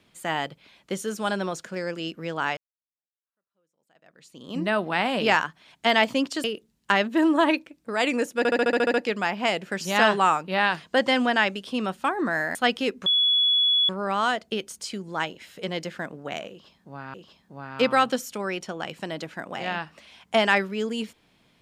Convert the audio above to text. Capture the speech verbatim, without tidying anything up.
said, this is one of the most clearly realized proposals I've ever seen. No way. Yeah. And I think just I've been like writing this book in my head for yeah. so long. Yeah. But then when I became a farmer, it's like it brought it to life in a different way. Wow. Wow. It brought the story to life in a different way. Yeah. And I really